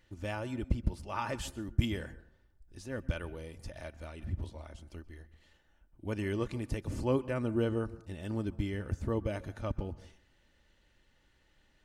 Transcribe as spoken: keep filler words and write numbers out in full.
value to people's lives through beer. Is there a better way to add value to people's lives than through beer? Whether you're looking to take a float down the river and end with a beer or throw back a couple,